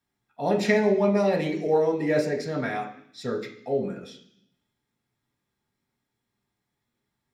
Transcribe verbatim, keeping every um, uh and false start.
On channel one ninety or on the S X M app, search Ole Miss.